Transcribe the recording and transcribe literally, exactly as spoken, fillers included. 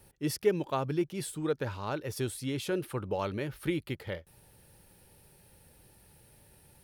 اس کے مقابلے کی صورتحال ایسوسی ایشن فٹ بال میں فری کک ہے۔